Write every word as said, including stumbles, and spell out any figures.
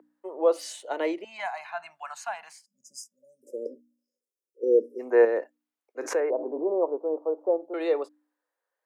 was an idea I had in Buenos Aires, which is uh, in the, let's say, at the beginning of the twenty-first century. I was